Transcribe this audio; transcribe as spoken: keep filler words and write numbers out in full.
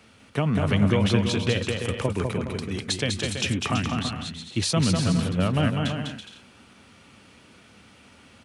Gunn having got into debt for publican to the extent of two pounds, he summoned him for their amount.